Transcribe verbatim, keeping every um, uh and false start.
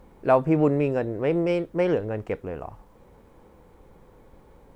แล้วพี่บุญมีเงินไม่ไม่ไม่เหลือเงินเก็บเลยเหรอ